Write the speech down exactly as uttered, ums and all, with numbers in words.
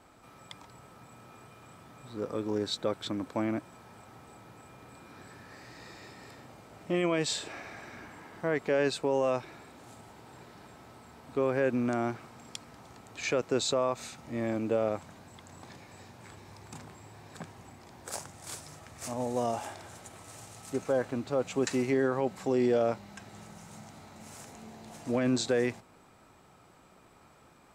The ugliest ducks on the planet. Anyways, alright guys, we'll uh, go ahead and uh, shut this off, and uh, I'll uh, get back in touch with you here hopefully uh, Wednesday.